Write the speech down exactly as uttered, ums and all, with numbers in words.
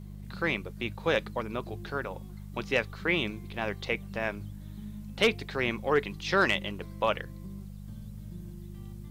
cream, but be quick or the milk will curdle. Once you have cream, you can either take them, take the cream, or you can churn it into butter.